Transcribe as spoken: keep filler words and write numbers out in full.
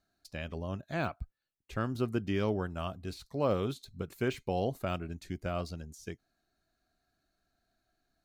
standalone app. Terms of the deal were not disclosed, but Fishbowl, founded in two thousand six,